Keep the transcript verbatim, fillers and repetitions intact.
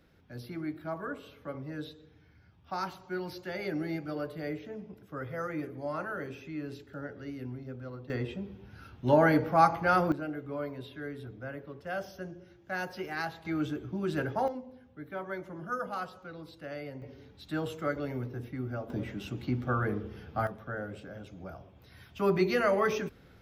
As he recovers from his hospital stay and rehabilitation, for Harriet Warner, as she is currently in rehabilitation, Lori Prochnow, who's undergoing a series of medical tests, and Patsy Askew, who is at home recovering from her hospital stay and still struggling with a few health issues. So keep her in our prayers as well. So we begin our worship